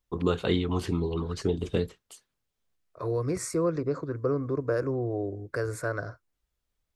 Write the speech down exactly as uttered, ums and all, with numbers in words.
والله في أي موسم من المواسم اللي فاتت. هو ميسي هو اللي بياخد البالون دور بقاله كذا سنة.